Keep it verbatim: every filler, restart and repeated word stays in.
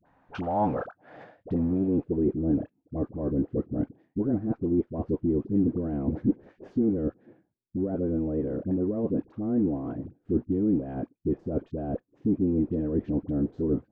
longer to meaningfully limit our carbon footprint. We're going to have to leave fossil fuels in the ground sooner rather than later. And the relevant timeline for doing that is such that, thinking in generational terms, sort of